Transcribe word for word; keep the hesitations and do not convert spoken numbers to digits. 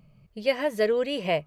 यह ज़रूरी है